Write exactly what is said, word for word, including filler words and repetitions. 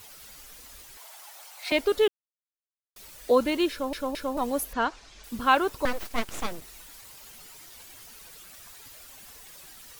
সেতুটি ওদেরই সংস্থা ভারত কনস্ট্রাকশন।